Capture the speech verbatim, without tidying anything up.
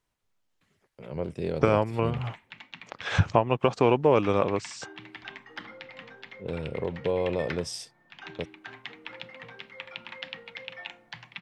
عملت ايه انت ولا رحت عمرك فين؟ عمرك رحت اوروبا ولا لا بس؟ آه، اوروبا لا لسه.